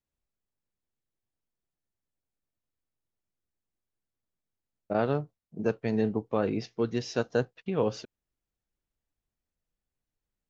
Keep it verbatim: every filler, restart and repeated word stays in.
Cara, dependendo do país, podia ser até pior. se-